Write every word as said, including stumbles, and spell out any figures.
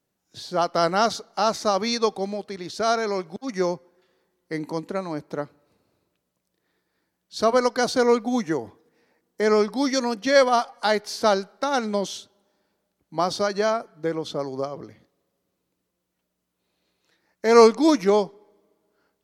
Satanás ha sabido cómo utilizar el orgullo en contra nuestra. ¿Sabe lo que hace el orgullo? El orgullo nos lleva a exaltarnos más allá de lo saludable. El orgullo